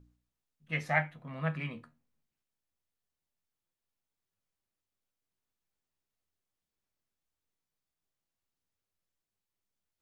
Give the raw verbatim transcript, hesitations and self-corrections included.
Exacto, como una clínica.